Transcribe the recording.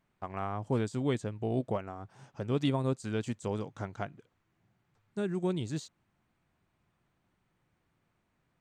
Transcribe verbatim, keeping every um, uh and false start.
场啦，或者是卫城博物馆啦，很多地方都值得去走走看看的。那如果你是